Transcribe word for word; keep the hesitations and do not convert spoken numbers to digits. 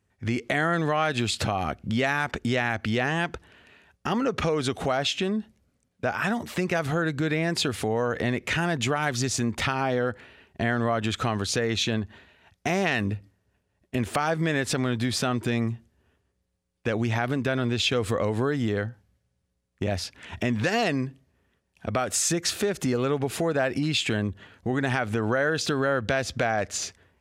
The Aaron Rodgers talk. Yap, yap, yap. I'm going to pose a question that I don't think I've heard a good answer for, and it kind of drives this entire Aaron Rodgers conversation. And in five minutes, I'm going to do something that we haven't done on this show for over a year. Yes. And then about six fifty, a little before that Eastern, we're going to have the rarest of rare best bets